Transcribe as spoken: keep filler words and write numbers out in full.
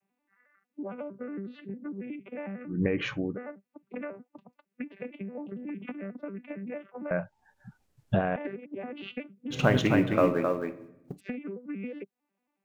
We make sure that, you know, we taking all the nutrients that we can get from it. Uh, yeah, just trying to eat healthy.